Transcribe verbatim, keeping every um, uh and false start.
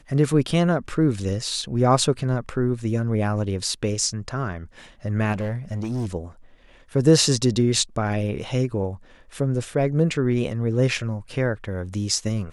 And if we cannot prove this, we also cannot prove the unreality of space and time, and matter and evil. For this is deduced by Hegel from the fragmentary and relational character of these things.